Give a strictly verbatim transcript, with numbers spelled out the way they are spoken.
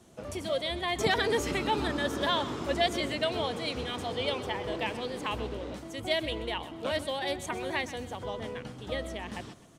其实我今天在切换这吹根门的时候，我觉得其实跟我自己平常手机用起来的感受是差不多的，直接明了，不会说哎、欸、长得太深找不到在哪，体验起来还